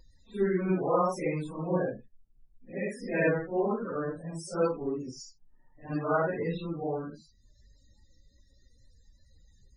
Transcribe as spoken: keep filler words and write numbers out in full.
to remove all stains from wood. Mix together fuller's earth and soap leaves, and rub it into boards.